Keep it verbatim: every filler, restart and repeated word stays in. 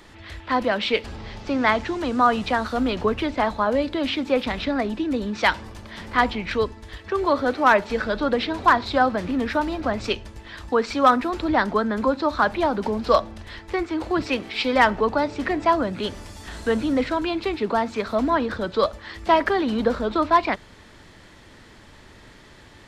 他表示，近来中美贸易战和美国制裁华为对世界产生了一定的影响。他指出，中国和土耳其合作的深化需要稳定的双边关系。我希望中土两国能够做好必要的工作，增进互信，使两国关系更加稳定。稳定的双边政治关系和贸易合作，在各领域的合作发展